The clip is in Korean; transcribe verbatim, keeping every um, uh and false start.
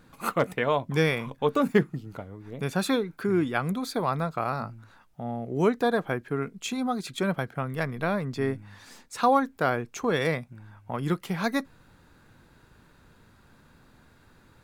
것 같아요. 네. 어떤 내용인가요? 이게? 네, 사실 그 음. 양도세 완화가 음. 어, 오월 달에 발표를 취임하기 직전에 발표한 게 아니라 이제 음. 사월 달 초에 음. 어, 이렇게 하겠